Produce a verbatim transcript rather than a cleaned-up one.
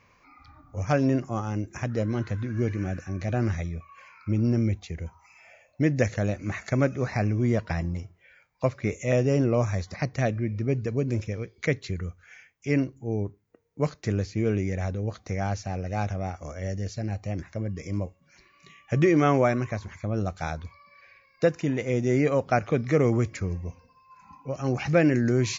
oo hal nin oo aan hadda maanta ugu yimaad aan garanayo midna ma jiro midda kale maxkamad waxa lagu yaqaanay qofkii eedeyn loo haysto xataa hadduu dibadda waddanka ka jiro in uu waqti la siiyo la yiraahdo waqtigaas laga rabaa oo eedeysana tahay maxkamadda imow hadduu imaan waayo markaas maxkamad la qaado dadkii la eedeeyay oo qaarkood garooba joogo oo aan waxbana loo